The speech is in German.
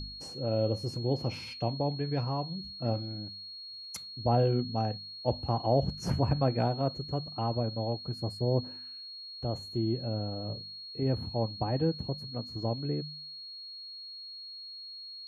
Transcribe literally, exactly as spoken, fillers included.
Äh, das ist ein großer Stammbaum, den wir haben, ähm, weil mein Opa auch zweimal geheiratet hat, aber in Marokko ist das so, dass die äh, Ehefrauen beide trotzdem dann zusammenleben.